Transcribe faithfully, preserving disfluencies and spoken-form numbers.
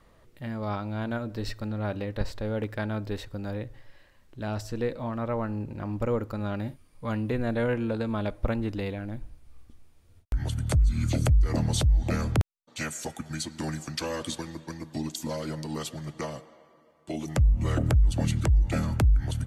വാങ്ങാനാണ് ഉദ്ദേശിക്കുന്നത്, അല്ലെങ്കിൽ test drive അടിക്കാനാണ് ഉദ്ദേശിക്കുന്നത്. ലാസ്റ്റിൽ ഓണറെ വൺ നമ്പർ കൊടുക്കുന്നതാണ്. വണ്ടി നിലവിലുള്ളത് മലപ്പുറം ജില്ലയിലാണ്. Can't fuck with me, so don't even try. Cause when the, when the bullets fly, I'm the last one to die. Pulling up black windows, watch it go down.